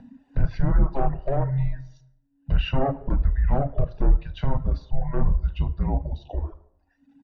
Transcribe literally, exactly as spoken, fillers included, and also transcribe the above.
بسیاری از آنها نیز به شاه بدو بیراه گفتند که چرا دستور نداده جاده را باز کنند.